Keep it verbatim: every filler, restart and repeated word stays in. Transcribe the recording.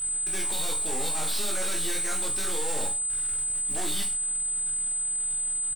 될 것 같고, 앞서 내가 이야기한 것대로 뭐 이